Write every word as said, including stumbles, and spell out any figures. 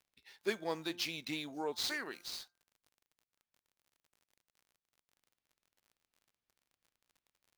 They won the G D World Series.